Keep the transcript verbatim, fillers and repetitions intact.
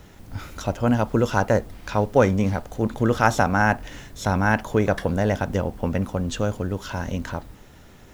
ขอโทษนะครับคุณลูกค้าแต่เขาป่วยจริงๆครับคุณคุณลูกค้าสามารถสามารถคุยกับผมได้เลยครับเดี๋ยวผมเป็นคนช่วยคุณลูกค้าเองครับ